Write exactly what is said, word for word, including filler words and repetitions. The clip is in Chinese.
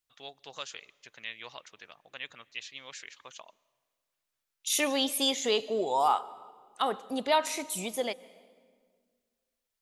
多多喝水，这肯定有好处，对吧？我感觉可能也是因为我水喝少了。吃 V C 水果哦，你不要吃橘子类。